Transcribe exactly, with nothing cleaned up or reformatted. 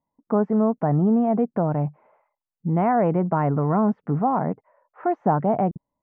Cosimo Panini Editore. Narrated by Laurence Bouvard for Saga Egg.